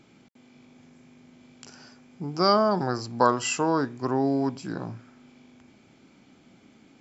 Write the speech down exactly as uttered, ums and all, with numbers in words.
дамы с большой грудью